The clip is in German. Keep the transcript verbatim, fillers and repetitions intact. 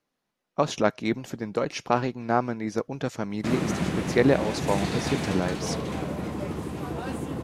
Ausschlaggebend für den deutschsprachigen Namen dieser Unterfamilie ist die spezielle Ausformung des Hinterleibs.